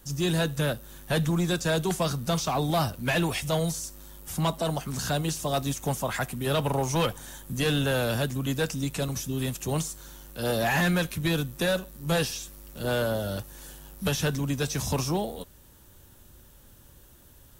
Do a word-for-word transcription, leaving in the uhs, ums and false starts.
ديال هاد هاد الوليدات هادو، فغدا ان شاء الله مع الوحده ونص في مطار محمد الخامس، فغادي تكون فرحه كبيره بالرجوع ديال هاد الوليدات اللي كانوا مشدودين في تونس. آه عمل كبير دار باش آه باش هاد الوليدات يخرجوا.